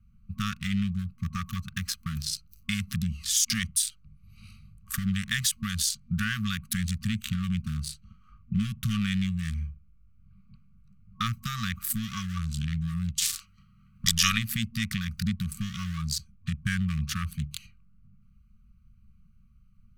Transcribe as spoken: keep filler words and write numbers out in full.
enter Enugu-Port Harcourt Express A three straight. From the express, drive like twenty-three kilometers, no turn anywhere. After like four hours, you will reach. The journey will take like three to four hours, depend on traffic.